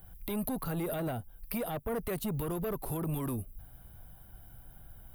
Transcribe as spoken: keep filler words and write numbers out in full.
टिंकू खाली आला की आपण त्याची बरोबर खोड मोडू.